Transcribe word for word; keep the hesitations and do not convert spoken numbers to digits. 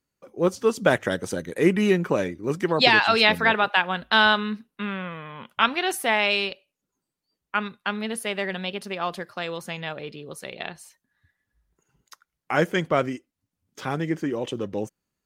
let's let's backtrack a second. A D and Clay. Let's give our yeah. Oh yeah, I forgot about that one. Um, mm, I'm gonna say, I'm I'm gonna say they're gonna make it to the altar. Clay will say no. A D will say yes. I think by the time they get to the altar, they're both